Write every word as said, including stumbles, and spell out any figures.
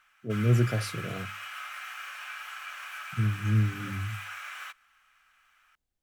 もう難しいな。うんうんうん。